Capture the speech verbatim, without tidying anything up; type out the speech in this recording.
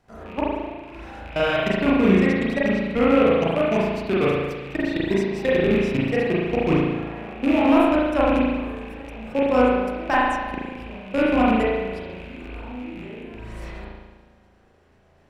Est-ce que vous pouvez nous expliquer un petit peu en quoi consiste votre activité chez Essentiel de Médecine? Qu'est-ce que vous proposez? Nous, en offre Torni, propose toute particulier qui ont besoin d'aide